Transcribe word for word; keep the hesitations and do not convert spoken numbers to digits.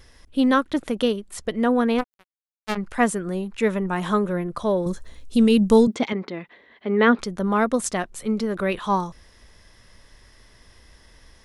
He knocked at the gates, but no one answered, and presently, driven by hunger and cold, he made bold to enter, and mounted the marble steps into the great hall.